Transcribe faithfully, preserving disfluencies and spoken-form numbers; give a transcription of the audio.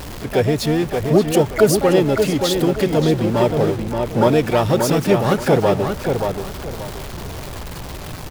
કહે છે, હું ચોક્કસપણે નથી ઈચ્છતો કે તમે બીમાર પડો. મને ગ્રાહક સાથે વાત કરવા દો.